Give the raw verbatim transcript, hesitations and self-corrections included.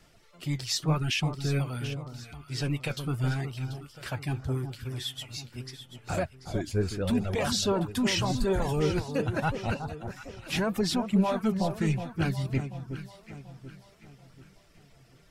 qui est l'histoire d'un chanteur euh, des années quatre-vingts qui, qui craque un peu, qui veut se suicider. Enfin, c'est, c'est, c'est toute personne, tout chanteur, euh, j'ai l'impression qu'ils m'ont un peu pompé la vie.